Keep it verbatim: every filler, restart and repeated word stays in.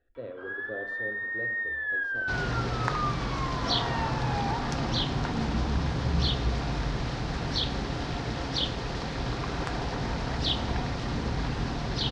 There, when the garçon had left them, they sat down.